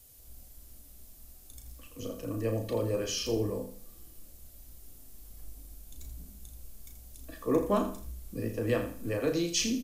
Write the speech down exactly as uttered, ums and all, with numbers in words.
Scusate, non andiamo a togliere solo, eccolo qua, vedete abbiamo le radici,